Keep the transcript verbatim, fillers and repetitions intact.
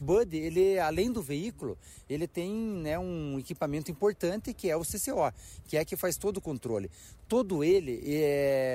Bud, ele, além do veículo, ele tem, né, um equipamento importante que é o C C O, que é que faz todo o controle. Todo ele é...